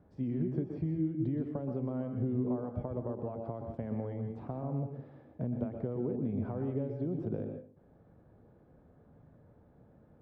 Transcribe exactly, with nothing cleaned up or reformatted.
you to two dear friends of mine who are a part of our Blackhawk family, Tom and Becca Whitney. How are you guys doing today?